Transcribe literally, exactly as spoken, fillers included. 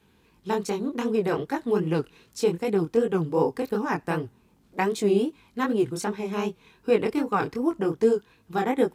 Lang Chánh đang huy động các nguồn lực triển khai đầu tư đồng bộ kết cấu hạ tầng. Đáng chú ý, năm hai nghìn không trăm hai mươi hai, huyện đã kêu gọi thu hút đầu tư và đã được